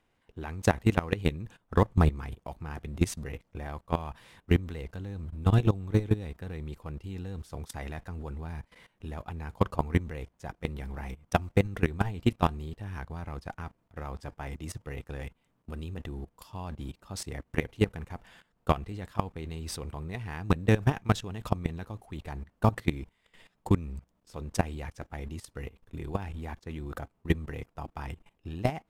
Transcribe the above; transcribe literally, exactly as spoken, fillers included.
หลังจากที่เราได้เห็นรถใหม่ๆออกมาเป็นดิสเบรกแล้วก็ริมเบรกก็เริ่มน้อยลงเรื่อยๆก็เลยมีคนที่เริ่มสงสัยและกังวลว่าแล้วอนาคตของริมเบรกจะเป็นอย่างไรจำเป็นหรือไม่ที่ตอนนี้ถ้าหากว่าเราจะอัพเราจะไปดิสเบรกเลยวันนี้มาดูข้อดีข้อเสียเปรียบเทียบกันครับก่อนที่จะเข้าไปในส่วนของเนื้อหาเหมือนเดิมฮะมาชวนให้คอมเมนต์แล้วก็คุยกันก็คือคุณสนใจอยากจะไปดิสเบรกหรือว่าอยากจะอยู่กับริมเบรกต่อไปและ